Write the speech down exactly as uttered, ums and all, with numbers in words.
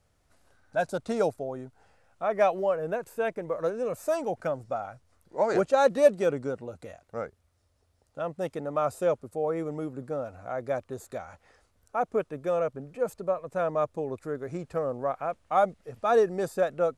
That's a teal for you. I got one, and that second bird, then a single comes by, oh, yeah. which I did get a good look at. Right. I'm thinking to myself before I even moved the gun, I got this guy. I put the gun up, and just about the time I pulled the trigger, he turned right. I, I, if I didn't miss that duck